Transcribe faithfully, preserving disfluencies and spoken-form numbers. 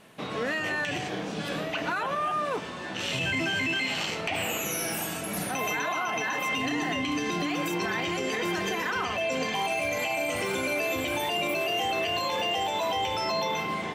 Red. Oh! Oh, wow. That's good. Thanks, Brian. You're such a help.